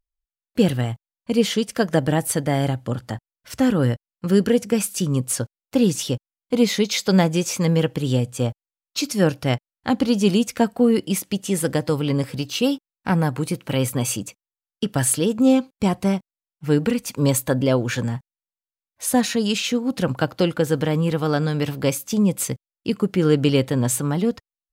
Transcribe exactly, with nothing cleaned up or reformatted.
Первое. Решить, как добраться до аэропорта. Второе. Выбрать гостиницу. Третье. Решить, что надеть на мероприятие. Четвертое. Определить, какую из пяти заготовленных речей она будет произносить. И последнее, пятое. Выбрать место для ужина. Саша еще утром, как только забронировала номер в гостинице и купила билеты на самолет,